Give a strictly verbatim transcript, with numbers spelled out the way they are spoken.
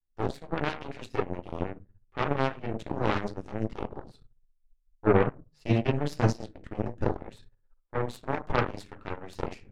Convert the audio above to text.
Those who were not interested in the game promenaded in two lines within the tables, or, seated in recesses between the pillars, formed small parties for conversation.